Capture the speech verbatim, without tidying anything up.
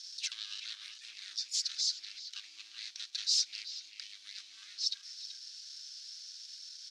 Joy, let everything has its destiny, but one day that destiny will be realized.